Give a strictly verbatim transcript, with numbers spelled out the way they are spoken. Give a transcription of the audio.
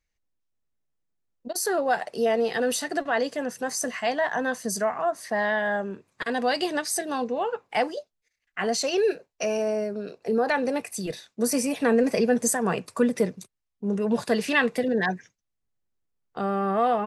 بص، هو يعني انا مش هكدب عليك، انا في نفس الحاله، انا في زراعه، فانا بواجه نفس الموضوع قوي. علشان آم، المواد عندنا كتير. بص يا سيدي، احنا عندنا تقريبا تسع مواد كل ترم، هم بيبقوا مختلفين عن الترم اللي قبله. اه.